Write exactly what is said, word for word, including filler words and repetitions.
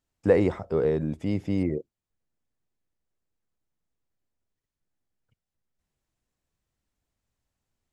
تلاقي ح- ال- في في